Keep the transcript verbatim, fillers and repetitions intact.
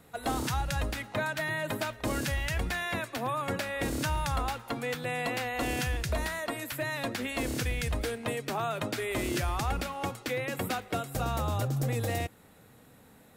अर्ज करे सपने में भोलेनाथ मिले, पैरी से भी प्रीत निभाते यारों के साथ साथ मिले।